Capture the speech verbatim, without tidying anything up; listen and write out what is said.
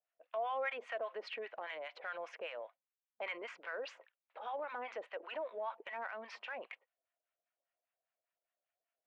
already settled this truth on an eternal scale. And in this verse, Paul reminds us that we don't walk in our own strength.